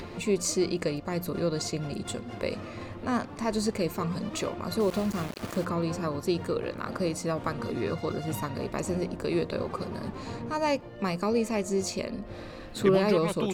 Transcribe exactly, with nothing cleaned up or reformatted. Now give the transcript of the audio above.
去吃一个礼拜左右的心理准备。那它就是可以放很久嘛，所以我通常一颗高丽菜我自己个人啊可以吃到半个月或者是三个礼拜甚至一个月都有可能。那在买高丽菜之前，除了要有所